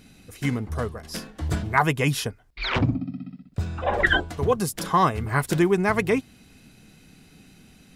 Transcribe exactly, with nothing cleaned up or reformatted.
of human progress. Navigation. But what does time have to do with navigation?